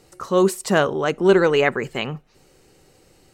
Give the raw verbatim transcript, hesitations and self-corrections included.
close to, like, literally everything.